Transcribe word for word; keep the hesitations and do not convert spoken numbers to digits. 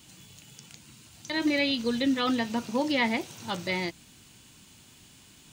मेरा ये golden brown लगभग हो गया है। अब मैं